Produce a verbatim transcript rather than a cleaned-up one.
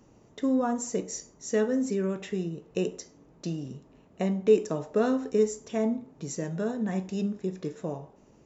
two one six seven zero three eight D and date of birth is ten December nineteen fifty-four.